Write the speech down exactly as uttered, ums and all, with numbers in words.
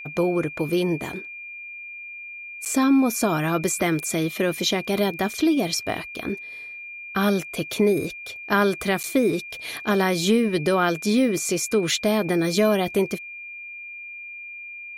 bor på vinden. Sam och Sara har bestämt sig för att försöka rädda fler spöken. All teknik, all trafik, alla ljud och allt ljus i storstäderna gör att det inte